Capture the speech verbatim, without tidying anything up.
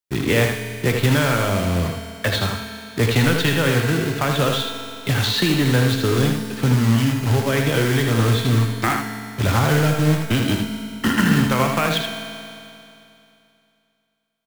Ja, jeg kender, altså, jeg kender til det, og jeg ved faktisk også, jeg har set et eller andet sted, ikke? For nylig. Jeg håber ikke, jeg ødelægger noget siden. Nej. Eller har jeg ødelagt noget? Mm-hmm. Der var faktisk